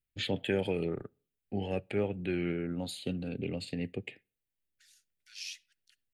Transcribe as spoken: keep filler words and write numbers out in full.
chanteur euh, ou rappeur de l'ancienne de l'ancienne époque.